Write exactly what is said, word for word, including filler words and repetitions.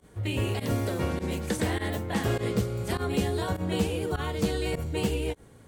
And don't make a stand about it. Tell me you love me. Why did you leave me?